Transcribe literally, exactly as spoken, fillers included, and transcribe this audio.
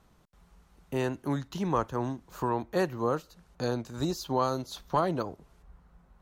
An ultimatum from Edward, and this one's final.